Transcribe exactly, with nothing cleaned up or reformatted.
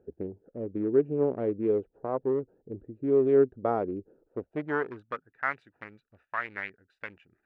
of the original ideas proper and peculiar to body, for figure is but a consequence of finite extension.